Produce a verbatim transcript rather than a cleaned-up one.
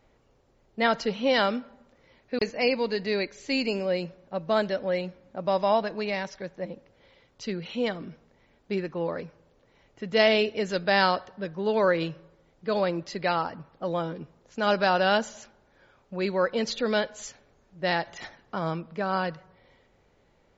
Now to him who is able to do exceedingly abundantly above all that we ask or think, to him be the glory. Today is about the glory going to God alone. It's not about us. We were instruments that um, God